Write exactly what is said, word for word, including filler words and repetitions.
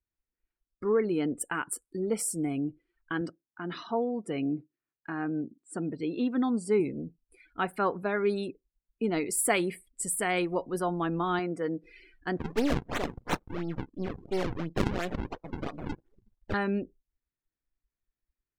brilliant at listening and and holding um, somebody, even on Zoom. I felt very, you know, safe to say what was on my mind and and um